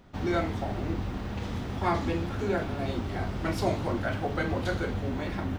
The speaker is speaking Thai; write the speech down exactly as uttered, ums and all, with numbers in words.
เรื่องของความเป็นเพื่อนอะไรอย่างเงี้ยมันส่งผลกระทบไปหมดถ้าเกิดกูไม่ทำ